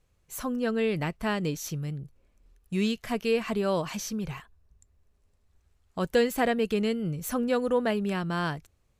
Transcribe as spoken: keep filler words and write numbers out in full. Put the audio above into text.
성령을 나타내심은 유익하게 하려 하심이라. 어떤 사람에게는 성령으로 말미암아